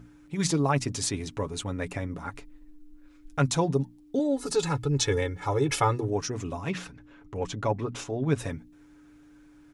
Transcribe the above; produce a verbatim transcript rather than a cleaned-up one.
He was delighted to see his brothers when they came back, and told them all that had happened to him, how he had found the water of life, and brought a goblet full with him.